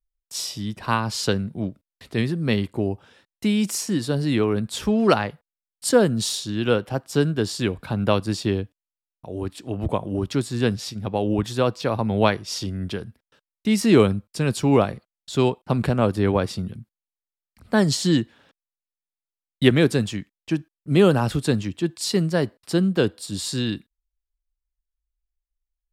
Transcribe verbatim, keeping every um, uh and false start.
其他生物，等于是美国第一次算是有人出来证实了他真的是有看到这些，我我不管，我就是任性好不好，我就是要叫他们外星人。第一次有人真的出来说他们看到了这些外星人，但是也没有证据，就没有拿出证据，就现在真的只是